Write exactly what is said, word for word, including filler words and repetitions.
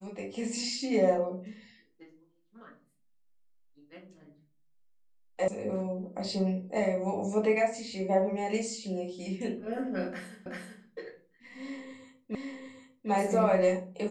Vou ter que assistir ela. Vocês vão rir demais, de verdade. Eu achei. É, vou, vou ter que assistir, vai pra minha listinha aqui. Aham. Mas Assim, olha, eu